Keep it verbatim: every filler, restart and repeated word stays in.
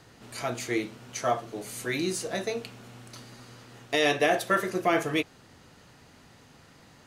country tropical freeze, I think. And that's perfectly fine for me.